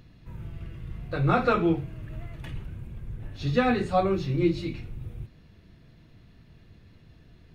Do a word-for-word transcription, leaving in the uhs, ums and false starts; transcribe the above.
但我这部是家里操弄行业器。